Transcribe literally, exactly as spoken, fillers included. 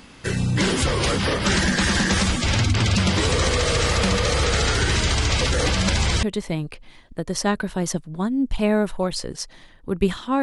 To think that the sacrifice of one pair of horses would be hard